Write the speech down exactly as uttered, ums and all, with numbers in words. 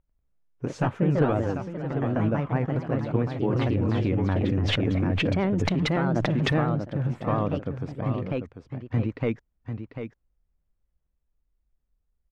The sufferings of others and the hyper that's going towards him, he imagines, he imagines, turns to father, he turns to his father, and he takes, and he takes, and he takes.